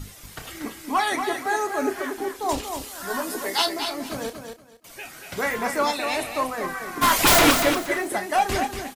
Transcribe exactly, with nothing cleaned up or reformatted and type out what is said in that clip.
Güey, ¿qué pedo con este puto? No vamos a pegar, no, güey, no se vale esto, güey. ¿Qué me quieren sacar, güey?